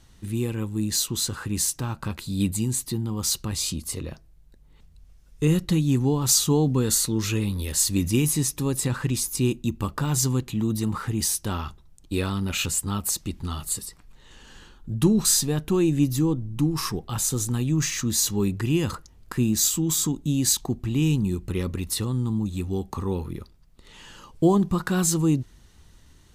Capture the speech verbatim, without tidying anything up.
вера в Иисуса Христа как единственного Спасителя. Это его особое служение – свидетельствовать о Христе и показывать людям Христа. Иоанна шестнадцать пятнадцать. Дух Святой ведет душу, осознающую свой грех, к Иисусу и искуплению, приобретенному Его кровью. Он показывает